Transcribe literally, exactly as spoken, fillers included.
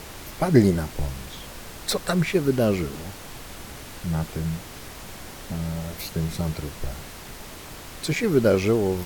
wpadli na pomysł, co tam się wydarzyło na tym, w tym Saint-Tropez. Co się wydarzyło